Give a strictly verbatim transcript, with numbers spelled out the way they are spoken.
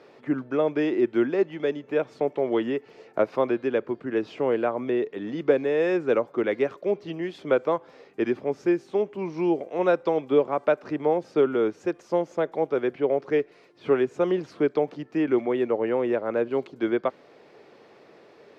véhicules blindés et de l'aide humanitaire sont envoyés afin d'aider la population et l'armée libanaise alors que la guerre continue ce matin et des Français sont toujours en attente de rapatriement. Seuls sept cent cinquante avaient pu rentrer sur les cinq mille souhaitant quitter le Moyen-Orient. Hier, un avion qui devait partir